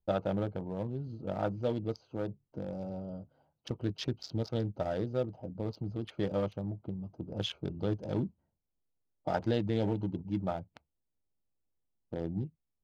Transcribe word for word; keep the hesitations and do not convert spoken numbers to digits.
هتعملها كبراونيز، هتزود بس شوية آه شوكليت شيبس مثلا انت عايزها بتحبها، بس ما تزودش فيها قوي عشان ممكن ما تبقاش في الدايت قوي، فهتلاقي الدنيا برضو بتجيب معاك. فاهمني؟